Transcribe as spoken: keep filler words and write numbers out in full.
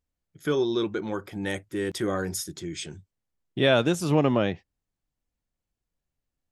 feel a little bit more connected to our institution. Yeah, this is one of my